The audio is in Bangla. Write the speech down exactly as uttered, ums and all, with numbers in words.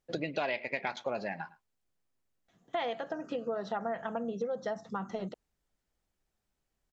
তো কিন্তু আর একা একা কাজ করা যায় না। হ্যাঁ, এটা তুমি ঠিক বলেছো। আমার আমার নিজেরও জাস্ট মাথায়